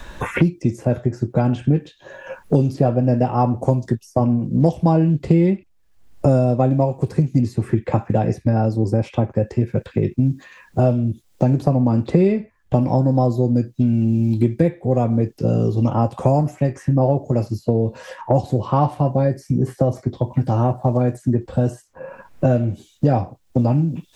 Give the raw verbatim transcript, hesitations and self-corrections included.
fliegt die Zeit, kriegst du gar nicht mit. Und ja, wenn dann der Abend kommt, gibt es dann nochmal einen Tee, äh, weil in Marokko trinken die nicht so viel Kaffee, da ist mehr so sehr stark der Tee vertreten. Ähm, dann gibt es auch nochmal einen Tee, dann auch nochmal so mit einem Gebäck oder mit äh, so einer Art Cornflakes in Marokko. Das ist so, auch so Haferweizen ist das, getrockneter Haferweizen gepresst. Ähm, ja, und dann